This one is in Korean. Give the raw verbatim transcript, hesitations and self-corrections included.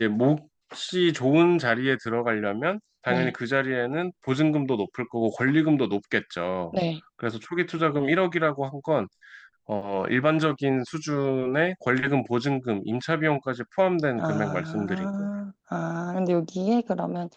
이제 몫이 좋은 자리에 들어가려면 당연히 네. 그 자리에는 보증금도 높을 거고 권리금도 높겠죠. 네. 그래서 초기 투자금 일억이라고 한 건 어, 일반적인 수준의 권리금, 보증금, 임차 비용까지 포함된 금액 말씀드린 거예요. 아, 아, 근데 여기에 그러면